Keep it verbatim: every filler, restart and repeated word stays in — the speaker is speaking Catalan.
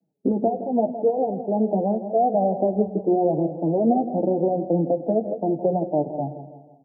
Local comercial en planta baixa de la casa situada a Barcelona, carrer Blanc trenta-set, cantó La Porta.